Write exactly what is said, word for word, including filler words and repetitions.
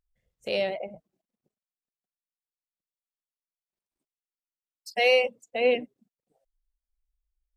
Sí, eh, sí, sí.